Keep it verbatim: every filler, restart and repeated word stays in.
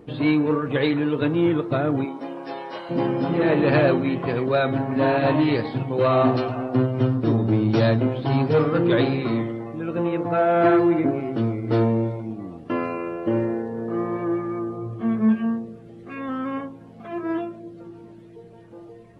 زي ورجعي للغني القوي يا الهاوي تهوى من لالي السطوى دوبي يا نفسي ورجعي للغني القوي.